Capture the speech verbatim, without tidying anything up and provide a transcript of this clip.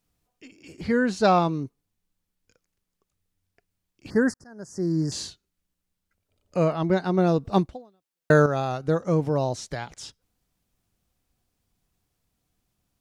here's um, here's Tennessee's. Uh, I'm gonna I'm gonna I'm pulling up their uh, their overall stats.